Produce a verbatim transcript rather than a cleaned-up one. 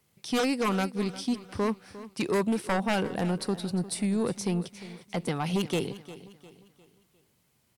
Kierkegaard nok ville kigge på de åbne forhold af nu to tusind og tyve og tænke, at den var helt gal.